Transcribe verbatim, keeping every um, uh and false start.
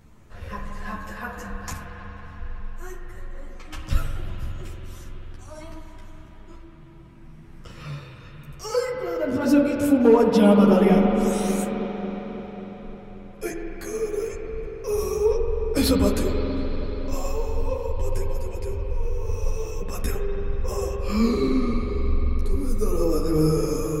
Faz alguém que fumou a jama, tá ligado? Ai, caralho. Ai, só bateu. Oh, bateu, bateu, bateu. Oh, bateu. Oh. Bateu, bateu.